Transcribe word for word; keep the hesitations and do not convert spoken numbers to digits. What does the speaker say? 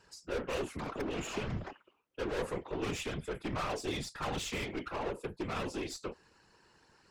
They're both from Calusian. They're both from Calusian, fifty miles east. Kalasheen, we call it fifty miles east of